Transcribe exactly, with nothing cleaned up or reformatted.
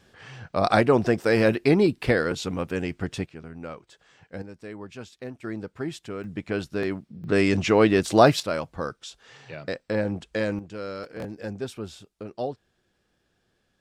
Uh, I don't think they had any charism of any particular note, and that they were just entering the priesthood because they they enjoyed its lifestyle perks. Yeah. And and uh, and and this was an ultimate